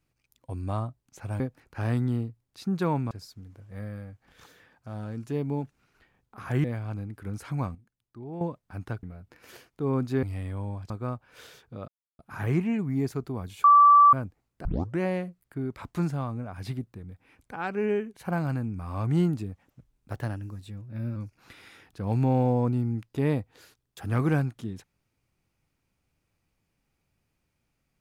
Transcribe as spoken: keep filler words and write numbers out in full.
엄마 사랑해. 다행히 친정엄마 됐습니다. 예. 아, 이제 뭐 아이 하는 그런 상황 또 안타깝지만 또 이제 해요. 아가 어, 아이를 위해서도 아주 중요한 딸의 그 바쁜 상황을 아시기 때문에 딸을 사랑하는 마음이 이제 나타나는 거죠. 예. 자, 어머님께 저녁을 한 끼